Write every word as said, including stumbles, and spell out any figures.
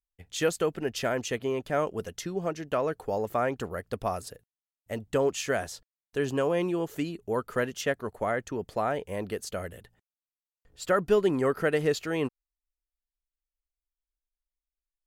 Just open a Chime checking account with a two hundred dollars qualifying direct deposit. And don't stress, there's no annual fee or credit check required to apply and get started. Start building your credit history and